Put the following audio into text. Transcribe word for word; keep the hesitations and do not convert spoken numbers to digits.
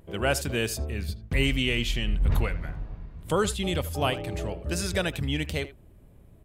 The rest of this is aviation equipment. First, you need a flight controller. This is going to communicate